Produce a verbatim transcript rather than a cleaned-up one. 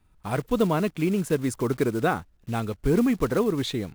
அற்புதமான cleaning service கொடுக்கிறது தான் நாங்க பெருமைப்படுற ஒரு விஷயம்.